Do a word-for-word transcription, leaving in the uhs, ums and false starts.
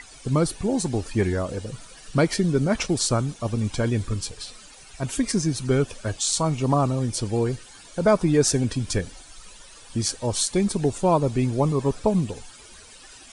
The most plausible theory, however, makes him the natural son of an Italian princess, and fixes his birth at San Germano in Savoy about the year seventeen ten, his ostensible father being one Rotondo.